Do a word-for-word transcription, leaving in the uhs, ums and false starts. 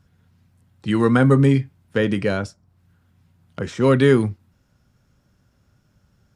Do you remember me? Fady gasped. I sure do.